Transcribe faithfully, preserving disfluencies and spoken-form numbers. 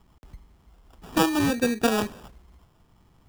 Что мы будем делать?